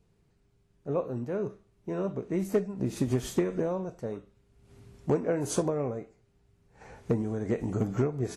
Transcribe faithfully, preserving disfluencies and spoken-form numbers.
A lot of them do, you know, but these didn't. They should just stay up there all the time. Winter and summer alike. Then you were getting good grub, you see.